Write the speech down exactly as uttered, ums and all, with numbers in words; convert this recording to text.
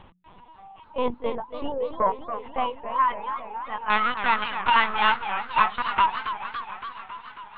Desde los cinco o seis años se realizan en España